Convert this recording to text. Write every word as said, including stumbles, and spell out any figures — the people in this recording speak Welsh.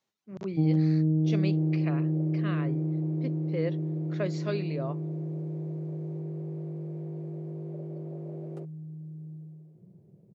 wych, Jamaica, cau, pupur, croeshoelio.